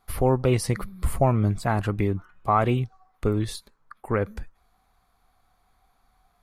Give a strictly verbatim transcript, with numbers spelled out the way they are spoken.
four basic performance attributes: body, boost, grip,